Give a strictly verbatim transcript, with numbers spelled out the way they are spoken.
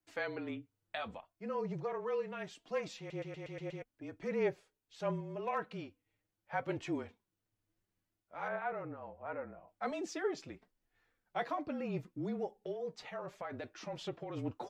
family ever. You know, you've got a really nice place here. Be a pity if some malarkey happened to it. I, I don't know, I don't know. I mean, seriously, I can't believe we were all terrified that Trump supporters would